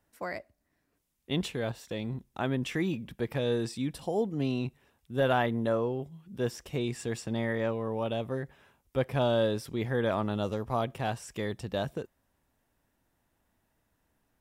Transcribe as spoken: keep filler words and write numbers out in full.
for it. Interesting. I'm intrigued because you told me that I know this case or scenario or whatever because we heard it on another podcast, Scared to Death.